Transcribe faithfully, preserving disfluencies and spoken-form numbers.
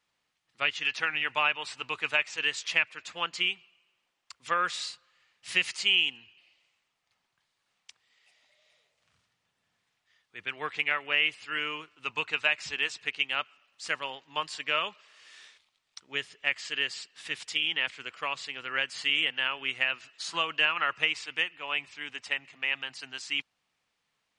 I invite you to turn in your Bibles to the book of Exodus, chapter twenty, verse fifteen. We've been working our way through the book of Exodus, picking up several months ago with Exodus fifteen after the crossing of the Red Sea, and now we have slowed down our pace a bit, going through the Ten Commandments in this evening.